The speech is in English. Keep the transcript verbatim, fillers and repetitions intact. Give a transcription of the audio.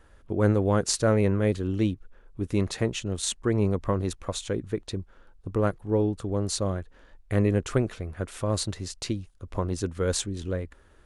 But when the white stallion made a leap with the intention of springing upon his prostrate victim, the black rolled to one side, and in a twinkling had fastened his teeth upon his adversary's leg.